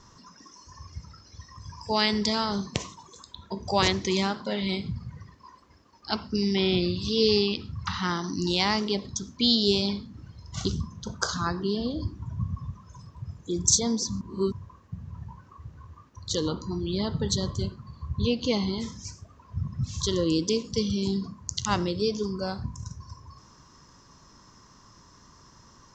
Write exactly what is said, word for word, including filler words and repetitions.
Coin था और coin तो यहाँ पर है। अब मैं ये हाँ ये आ गया। अब तो पी है, एक तो खा गया है ये जेम्स। चलो अब हम यहाँ पर जाते हैं। ये क्या है? चलो ये देखते हैं। हाँ मैं दे दूँगा।